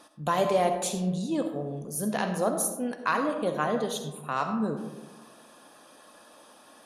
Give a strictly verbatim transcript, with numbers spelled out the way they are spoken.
Bei der Tingierung sind ansonsten alle heraldischen Farben möglich.